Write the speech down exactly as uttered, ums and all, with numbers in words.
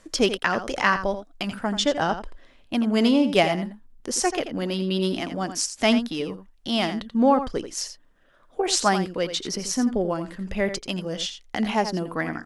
take out the apple and crunch it up, and whinny again, the second whinny meaning at once thank you and more please. Horse language is a simple one compared to English and has no grammar.